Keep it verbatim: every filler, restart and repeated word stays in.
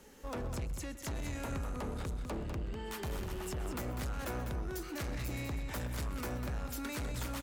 Addicted to you. Tell me what I wanna hear. Wanna love me true.